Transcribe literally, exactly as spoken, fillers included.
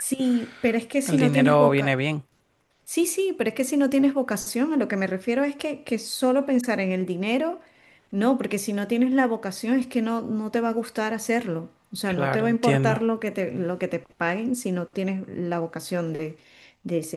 Sí, pero es que si El no tienes dinero viene voca... bien. Sí, sí, pero es que si no tienes vocación, a lo que me refiero es que, que solo pensar en el dinero, no, porque si no tienes la vocación es que no, no te va a gustar hacerlo. O sea, no te Claro, va a importar entiendo. lo que te, lo que te paguen si no tienes la vocación de, de